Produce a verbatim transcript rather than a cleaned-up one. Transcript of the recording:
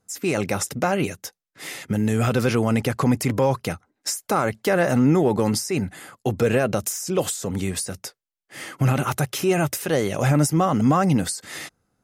Svelgastberget. Men nu hade Veronica kommit tillbaka, starkare än någonsin och beredd att slåss om ljuset. Hon hade attackerat Freja och hennes man Magnus.